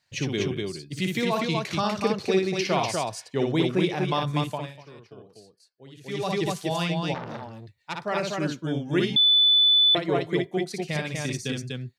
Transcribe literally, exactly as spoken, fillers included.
builders. If you feel like you can't completely trust your weekly and monthly financial reports, or you feel like you're flying blind, Apparatus will re- your QuickBooks accounting system